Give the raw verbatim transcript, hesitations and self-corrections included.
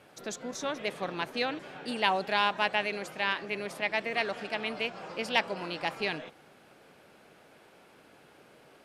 Estos cursos de formación, y la otra pata de nuestra, de nuestra cátedra, lógicamente, es la comunicación.